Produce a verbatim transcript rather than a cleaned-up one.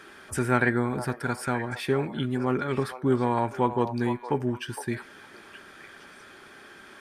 Cezarego zatracała się i niemal rozpływała w łagodnej, powłóczystej